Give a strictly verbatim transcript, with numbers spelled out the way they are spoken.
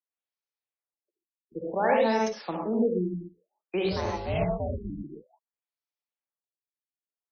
De frijheid fan ûnderwiis is mei in rêch.